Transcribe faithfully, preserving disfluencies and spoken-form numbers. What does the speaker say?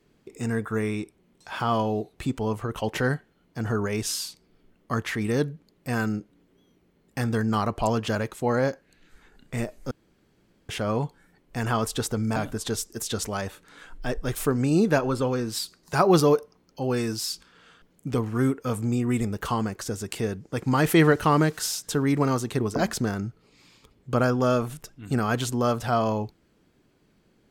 integrate how people of her culture and her race are treated, and and they're not apologetic for it. And, uh, show and how it's just a mac. It's just it's just life. I, like for me, that was always that was always the root of me reading the comics as a kid. Like my favorite comics to read when I was a kid was X-Men, but I loved, you know, I just loved how